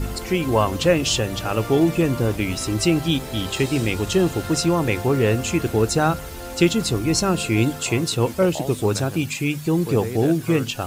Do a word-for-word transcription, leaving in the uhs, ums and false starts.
Street 网站审查了国务院的旅行建议，以确定美国政府不希望美国人去的国家。截至九月下旬，全球二十个国家地区拥有国务院场